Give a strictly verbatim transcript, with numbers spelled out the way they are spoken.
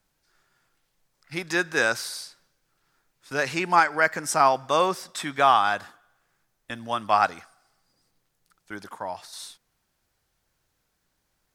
He did this so that he might reconcile both to God in one body through the cross.